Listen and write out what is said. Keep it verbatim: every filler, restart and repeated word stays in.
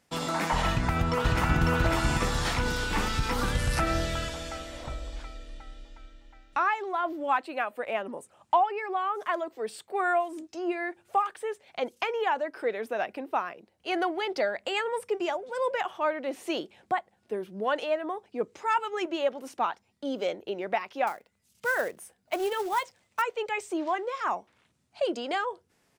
I love watching out for animals. All year long, I look for squirrels, deer, foxes, and any other critters that I can find. In the winter, animals can be a little bit harder to see, but there's one animal you'll probably be able to spot, even in your backyard. Birds. And you know what? I think I see one now. Hey, Dino.